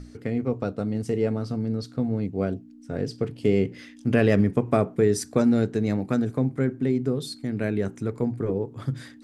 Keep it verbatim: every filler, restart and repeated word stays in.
que mi papá también sería más o menos como igual, ¿sabes? Porque en realidad mi papá, pues cuando teníamos, cuando él compró el Play dos, que en realidad lo compró